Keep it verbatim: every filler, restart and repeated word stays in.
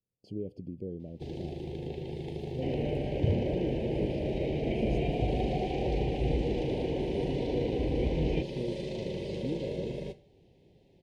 So we have to be very mindful of that.